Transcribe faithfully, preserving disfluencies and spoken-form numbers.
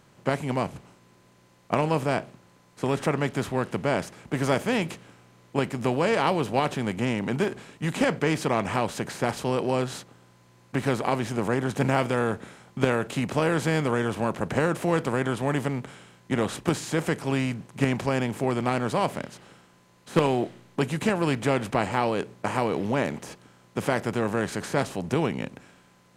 backing them up. I don't love that. So let's try to make this work the best. Because I think, like, the way I was watching the game, and th you can't base it on how successful it was, because obviously the Raiders didn't have their their key players in. The Raiders weren't prepared for it. The Raiders weren't even, you know, specifically game planning for the Niners offense. So, like, you can't really judge by how it how it went, the fact that they were very successful doing it.